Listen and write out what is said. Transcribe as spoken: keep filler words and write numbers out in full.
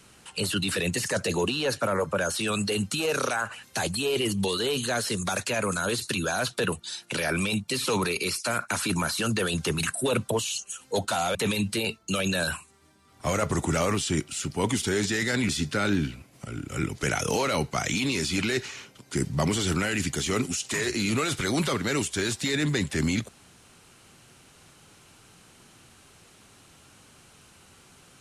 en sus diferentes categorías para la operación de en tierra, talleres, bodegas, embarque de aeronaves privadas, pero realmente sobre esta afirmación de veinte mil cuerpos o cadávermente no hay nada. Ahora, procurador, se, supongo que ustedes llegan y visitan al, al, al operador, a Opaín, y decirle que vamos a hacer una verificación. Usted y uno les pregunta primero, ¿ustedes tienen veinte mil